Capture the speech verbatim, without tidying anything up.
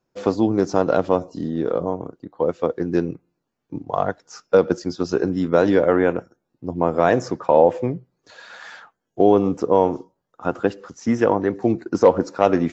versuchen jetzt halt einfach die, äh, die Käufer in den Markt, äh, beziehungsweise in die Value Area nochmal reinzukaufen. Und äh, halt recht präzise auch an dem Punkt ist auch jetzt gerade die